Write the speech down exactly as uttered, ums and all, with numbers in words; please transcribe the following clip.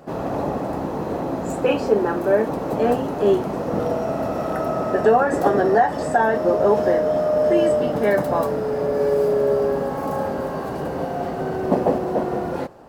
Station number A eight. The doors on the left side will open. Please be careful.